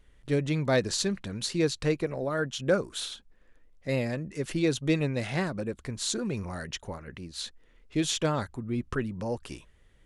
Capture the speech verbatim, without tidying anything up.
Judging by the symptoms, he has taken a large dose, and if he has been in the habit of consuming large quantities, his stock would be pretty bulky.